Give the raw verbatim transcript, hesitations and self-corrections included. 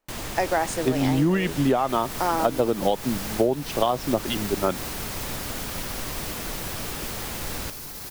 aggressively angry. In New Ljubljana, um, anderen Orten, wurden Straßen nach ihm benannt.